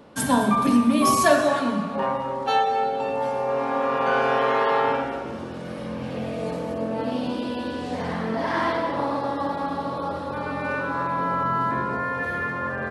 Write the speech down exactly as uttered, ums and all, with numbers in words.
Del primer segon.